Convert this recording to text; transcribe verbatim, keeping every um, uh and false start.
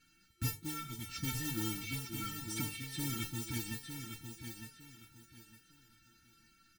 Choisis le